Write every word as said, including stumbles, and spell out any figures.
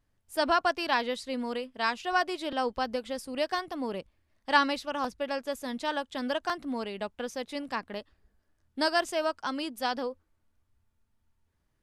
सभापती राजश्री मोरे, राष्ट्रवादी जिल्हा उपाध्यक्ष सूर्यकांत मोरे, रामेश्वर हॉस्पिटलचे संचालक चंद्रकांत मोरे, डॉक्टर सचिन काकडे, नगरसेवक अमित जाधव,